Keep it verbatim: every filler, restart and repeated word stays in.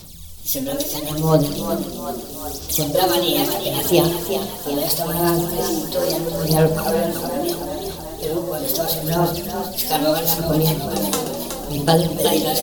Siempre tenemos siempre valía la ciencia y la estaba dando ya no podía lo pagar pero cuando estaba sembrado escarbaba el comiendo mi padre me da